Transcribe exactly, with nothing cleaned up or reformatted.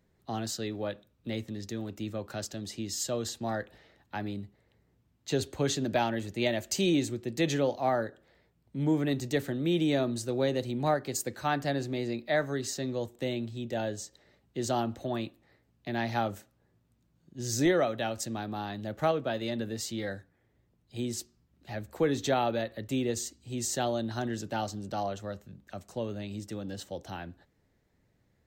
honestly, what Nathan is doing with Devo Customs. He's so smart. I mean, just pushing the boundaries with the N F Ts, with the digital art, moving into different mediums, the way that he markets, the content is amazing. Every single thing he does is on point, and I have zero doubts in my mind that probably by the end of this year, he's have quit his job at Adidas. He's selling hundreds of thousands of dollars worth of clothing. He's doing this full time.